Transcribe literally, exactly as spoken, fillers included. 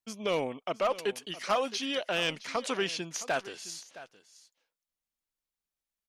is known about its ecology and conservation status.